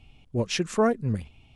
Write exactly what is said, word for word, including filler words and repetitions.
What should frighten me?